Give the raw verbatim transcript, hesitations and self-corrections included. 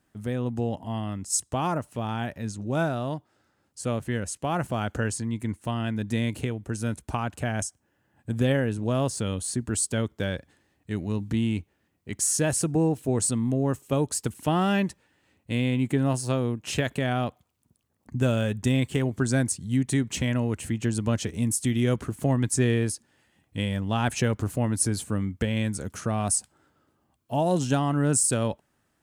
available on Spotify as well. So if you're a Spotify person, you can find the Dan Cable Presents podcast there as well. So super stoked that it will be accessible for some more folks to find. And you can also check out the Dan Cable Presents YouTube channel, which features a bunch of in-studio performances and live show performances from bands across all genres. So